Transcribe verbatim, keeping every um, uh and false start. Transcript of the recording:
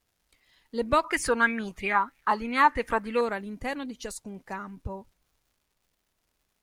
Le bocche sono a mitria, allineate fra di loro all'interno di ciascun campo.